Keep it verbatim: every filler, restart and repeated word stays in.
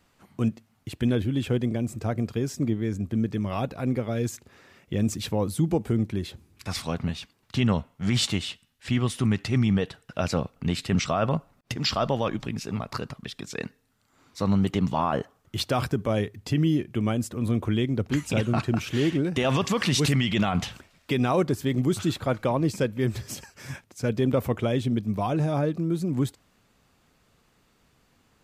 Und ich bin natürlich heute den ganzen Tag in Dresden gewesen, bin mit dem Rad angereist. Jens, ich war super pünktlich. Das freut mich. Tino, wichtig, fieberst du mit Timmy mit? Also nicht Tim Schreiber. Tim Schreiber war übrigens in Madrid, habe ich gesehen. Sondern mit dem Wal. Ich dachte bei Timmy, du meinst unseren Kollegen der Bild-Zeitung, ja, Tim Schlegel. Der wird wirklich Wusst, Timmy genannt. Genau, deswegen wusste ich gerade gar nicht, seitdem, seitdem da Vergleiche mit dem Wal herhalten müssen. Wusste